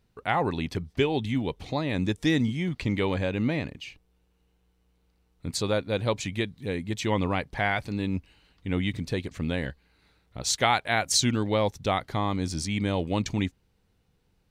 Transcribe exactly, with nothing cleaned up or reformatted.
hourly to build you a plan that then you can go ahead and manage. And so that, that helps you get uh, get you on the right path, and then, you know, you can take it from there. Uh, Scott at Sooner Wealth dot com is his email. one twenty